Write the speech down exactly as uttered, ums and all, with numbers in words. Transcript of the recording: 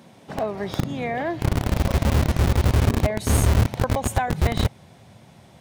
Over here, there's purple starfish